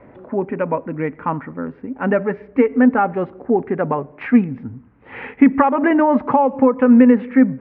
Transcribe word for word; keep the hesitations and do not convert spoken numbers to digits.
quoted about the great controversy, and every statement I've just quoted about treason. He probably knows colporteur ministry